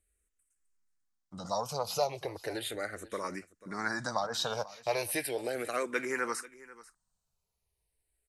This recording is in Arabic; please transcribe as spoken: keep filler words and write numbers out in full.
ده العروسه نفسها ممكن ما اتكلمش معاها في الطلعه دي، اللي هو انا ايه ده، معلش انا انا نسيت والله، متعود باجي هنا بس.